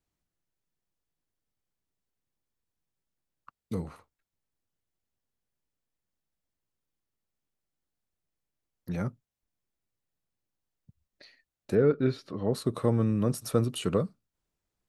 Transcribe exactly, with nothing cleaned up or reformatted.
Oh, ja. Der ist rausgekommen neunzehnhundertzweiundsiebzig, oder?